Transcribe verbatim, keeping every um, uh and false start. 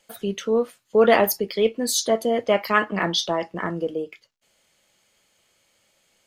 Friedhof wurde als Begräbnisstätte der Krankenanstalten angelegt.